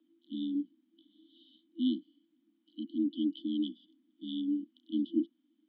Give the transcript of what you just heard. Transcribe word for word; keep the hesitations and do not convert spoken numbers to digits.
Um, yeah, I couldn't thank you enough. Um, thank you.